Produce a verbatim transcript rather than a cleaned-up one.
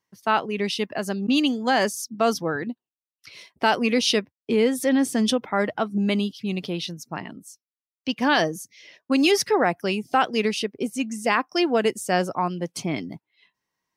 thought leadership as a meaningless buzzword, thought leadership is an essential part of many communications plans. Because when used correctly, thought leadership is exactly what it says on the tin.